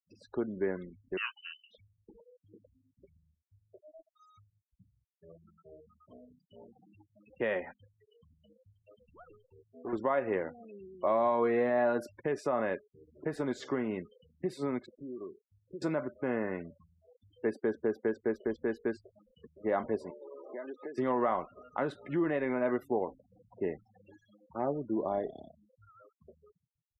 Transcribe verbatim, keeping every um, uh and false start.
this couldn't be him. Okay. It was right here. Oh yeah, let's piss on it. Piss on the screen. Piss on the computer. Piss on everything. Piss, piss, piss, piss, piss, piss, piss, piss. Okay, I'm pissing. Okay, I'm just pissing all around. I'm just urinating on every floor. Okay. How do I...